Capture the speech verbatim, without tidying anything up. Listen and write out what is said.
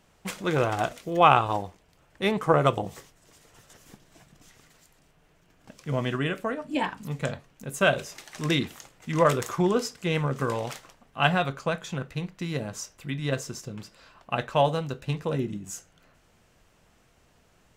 Look at that. Wow. Incredible. You want me to read it for you? Yeah. Okay. It says, Leaf, you are the coolest gamer girl. I have a collection of pink D S, three D S systems. I call them the Pink Ladies.